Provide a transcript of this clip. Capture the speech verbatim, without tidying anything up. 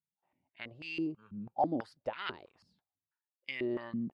and he almost dies. And